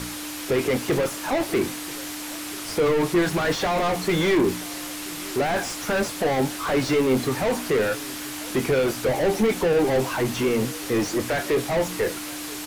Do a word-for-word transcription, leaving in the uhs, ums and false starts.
They can keep us healthy. So here's my shout out to you. Let's transform hygiene into healthcare, because the ultimate goal of hygiene is effective healthcare.